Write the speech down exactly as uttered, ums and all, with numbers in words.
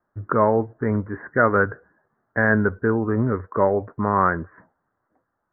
gold being discovered and the building of gold mines.